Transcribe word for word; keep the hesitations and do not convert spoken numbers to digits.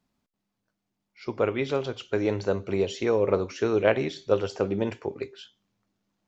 Supervisa els expedients d'ampliació o reducció d'horaris dels establiments públics.